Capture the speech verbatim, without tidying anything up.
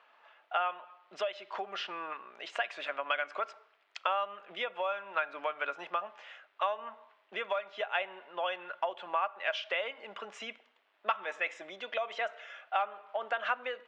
Ähm, solche komischen, ich zeige es euch einfach mal ganz kurz. Ähm, wir wollen, nein, so wollen wir das nicht machen. Ähm, wir wollen hier einen neuen Automaten erstellen im Prinzip. Machen wir das nächste Video, glaube ich, erst. Ähm, und dann haben wir